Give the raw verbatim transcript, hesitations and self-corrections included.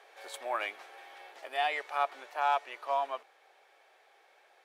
this morning, and now you're popping the top and you call them a